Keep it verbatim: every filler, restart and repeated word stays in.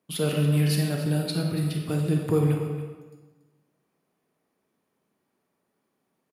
a reunirse en la plaza principal del pueblo.